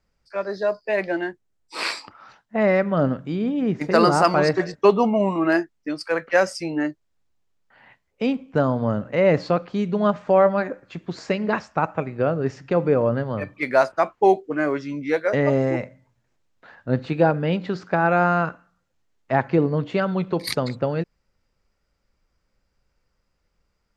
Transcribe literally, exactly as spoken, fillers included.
os caras já pegam, né? É, mano, e sei Tenta lá, lançar música parece. de todo mundo, né? Tem uns caras que é assim, né? Então, mano, é, só que de uma forma, tipo, sem gastar, tá ligado? Esse que é o B O, né, É mano? porque gasta pouco, né? Hoje em dia gasta pouco. Antigamente os caras. É aquilo, não tinha muita opção. Então